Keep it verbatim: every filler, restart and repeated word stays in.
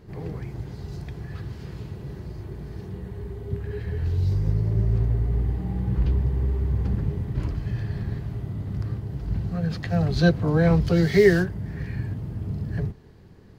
Boy. I just kind of zip around through here.